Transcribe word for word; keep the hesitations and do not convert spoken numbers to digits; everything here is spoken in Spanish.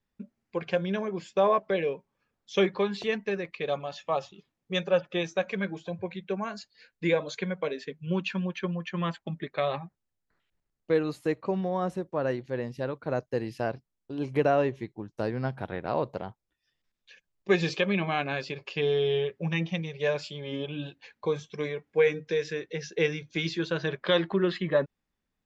porque a mí no me gustaba, pero soy consciente de que era más fácil. Mientras que esta que me gusta un poquito más, digamos que me parece mucho, mucho, mucho más complicada. Pero usted, ¿cómo hace para diferenciar o caracterizar el grado de dificultad de una carrera a otra? Pues es que a mí no me van a decir que una ingeniería civil, construir puentes, e- es- edificios, hacer cálculos gigantes